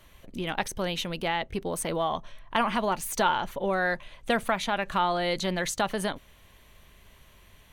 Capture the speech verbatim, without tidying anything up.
you know, explanation we get, people will say, well, I don't have a lot of stuff, or they're fresh out of college and their stuff isn't